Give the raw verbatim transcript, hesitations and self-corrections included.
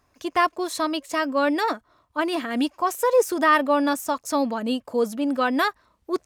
किताबको समीक्षा गर्न अनि हामी कसरी सुधार गर्न सक्छौँ भनी खोजबिन गर्न उत्सुक छु।